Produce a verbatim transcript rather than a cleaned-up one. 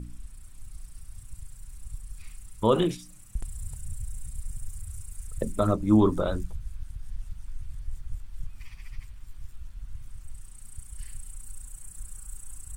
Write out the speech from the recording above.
خالص. بحبها بيور بقى انت.